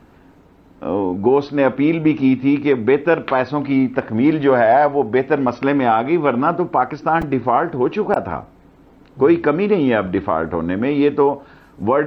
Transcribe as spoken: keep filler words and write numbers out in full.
गोश्त ने अपील भी की थी कि बेहतर पैसों की तकमील जो है वो बेहतर मसले में आ गई, वरना तो पाकिस्तान डिफॉल्ट हो चुका था। कोई कमी नहीं है अब डिफॉल्ट होने में। ये तो वर्ल्ड